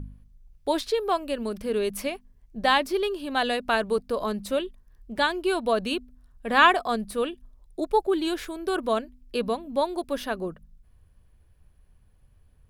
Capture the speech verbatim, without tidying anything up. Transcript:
পশ্চিমবঙ্গের মধ্যে রয়েছে দার্জিলিং হিমালয় পার্বত্য অঞ্চল, গাঙ্গেয় বদ্বীপ, রাঢ় অঞ্চল, উপকূলীয় সুন্দরবন এবং বঙ্গোপসাগর।